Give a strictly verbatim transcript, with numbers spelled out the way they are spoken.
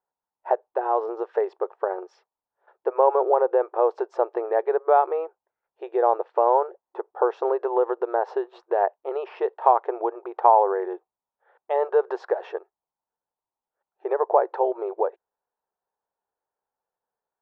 Had thousands of Facebook friends. The moment one of them posted something negative about me, he'd get on the phone to personally deliver the message that any shit talking wouldn't be tolerated. End of discussion. He never quite told me what